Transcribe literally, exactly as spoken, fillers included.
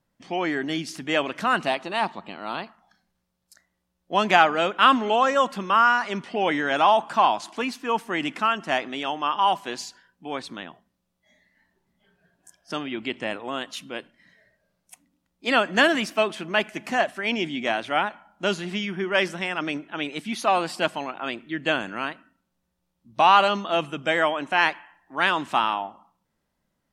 employer needs to be able to contact an applicant, right? One guy wrote, I'm loyal to my employer at all costs. Please feel free to contact me on my office voicemail. Some of you will get that at lunch, but, you know, none of these folks would make the cut for any of you guys, right? Those of you who raised the hand, I mean, I mean, if you saw this stuff on, I mean, you're done, right? Bottom of the barrel. In fact, round file